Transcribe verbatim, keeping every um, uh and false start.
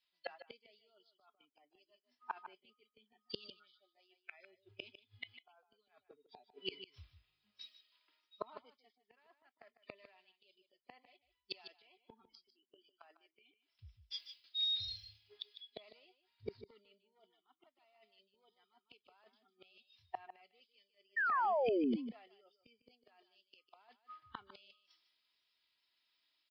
जाते जाइए और उसको आप निकालिएगा। आप देखें कितने तीन माशाल्लाह ये फ्राई हो चुके हैं। मैं निकालती हूँ आपको दिखाती हूँ। बहुत अच्छा सा जरा सा कलर आने की अभी कसर है, ये आ जाए तो हम इसको बिल्कुल निकाल लेते हैं। पहले इसको नींबू और नमक लगाया, नींबू और नमक के बाद हमने मैदे के अंदर ये सारी सीजनिंग डाली और सीजनिंग डालने के बाद हमने